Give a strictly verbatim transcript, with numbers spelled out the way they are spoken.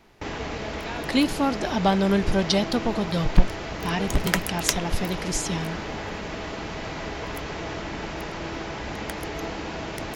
Clifford abbandonò il progetto poco dopo, pare per dedicarsi alla fede cristiana.